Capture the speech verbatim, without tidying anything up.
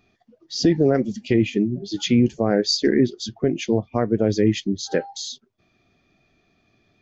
Signal amplification is achieved via a series of sequential hybridization steps.